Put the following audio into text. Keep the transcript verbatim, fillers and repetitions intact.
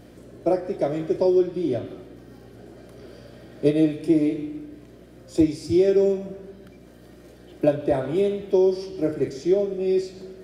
prácticamente todo el día, en el que se hicieron planteamientos, reflexiones,